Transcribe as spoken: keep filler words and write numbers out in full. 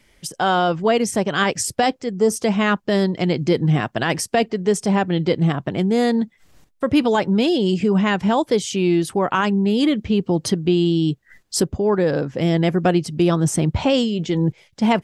of, wait a second, I expected this to happen and it didn't happen. I expected this to happen and it didn't happen. And then for people like me who have health issues where I needed people to be supportive and everybody to be on the same page and to have